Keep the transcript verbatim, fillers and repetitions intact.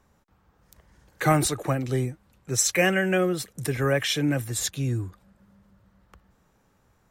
Consequently, the scanner knows the direction of the skew.